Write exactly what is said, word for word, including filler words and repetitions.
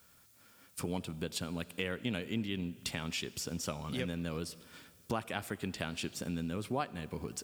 for want of a better term, like air, you know, Indian townships and so on. Yep. And then there was black African townships, and then there was white neighbourhoods.